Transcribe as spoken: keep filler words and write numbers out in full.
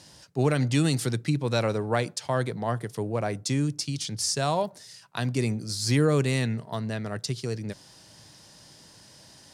But what I'm doing for the people that are the right target market for what I do, teach, and sell, I'm getting zeroed in on them and articulating their